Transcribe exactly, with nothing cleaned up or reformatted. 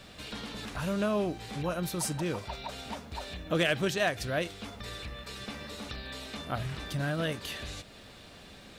I don't know what I'm supposed to do. Okay, I push X, right? Alright, can I like...